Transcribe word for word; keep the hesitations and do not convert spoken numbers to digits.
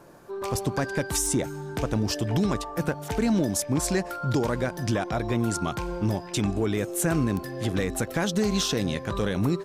Поступать как все, потому что думать – это в прямом смысле дорого для организма. Но тем более ценным является каждое решение, которое мы